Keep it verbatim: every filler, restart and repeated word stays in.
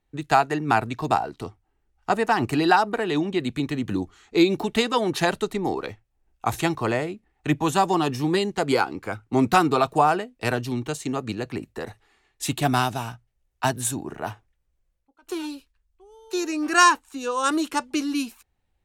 profondità del mar di cobalto. Aveva anche le labbra e le unghie dipinte di blu e incuteva un certo timore. A fianco a lei riposava una giumenta bianca, montando la quale era giunta sino a Villa Glitter. Si chiamava Azzurra. Ti, ti ringrazio, amica bellissima.